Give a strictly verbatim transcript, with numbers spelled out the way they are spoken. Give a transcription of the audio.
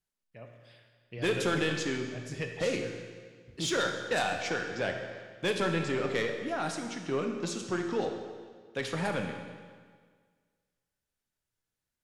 Yep. Yeah, then it turned into, that's it. Hey, sure, yeah, sure, exactly. Then it turned into, okay, yeah, I see what you're doing. This is pretty cool. Thanks for having me.